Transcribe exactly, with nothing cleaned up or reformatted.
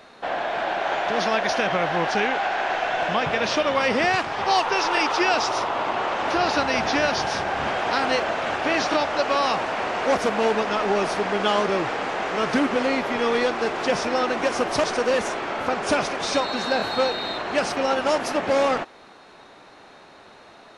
Does like a step over or two. Might get a shot away here. Oh, doesn't he just? Doesn't he just? And it fizzed off the bar. What a moment that was from Ronaldo. And I do believe, you know, Ian, that Jääskeläinen gets a touch to this. Fantastic shot with his left foot. Jääskeläinen onto the board.